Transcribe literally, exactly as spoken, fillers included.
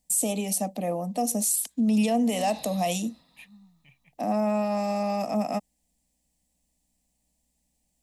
Serio esa pregunta, o sea, es un millón de datos ahí. Ah, ah, ah.